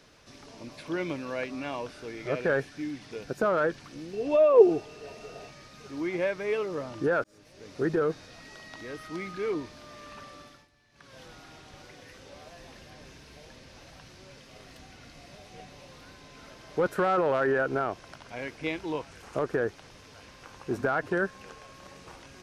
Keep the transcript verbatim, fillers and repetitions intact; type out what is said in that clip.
I'm trimming right now, so you gotta okay. excuse the... That's all right. Whoa! Do we have ailerons? Yes, we do. Yes, we do. What throttle are you at now? I can't look. Okay. Is Doc here?